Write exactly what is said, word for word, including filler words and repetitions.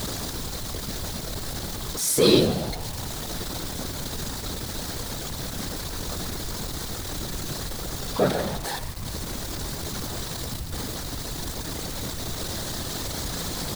Sí. Correcto.